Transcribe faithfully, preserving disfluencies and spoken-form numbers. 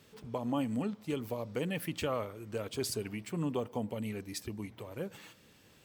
Ba mai mult, el va beneficia de acest serviciu, nu doar companiile distribuitoare,